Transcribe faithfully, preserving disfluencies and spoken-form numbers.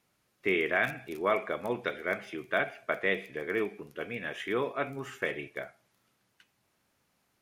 Teheran, igual que moltes grans ciutats, pateix de greu contaminació atmosfèrica.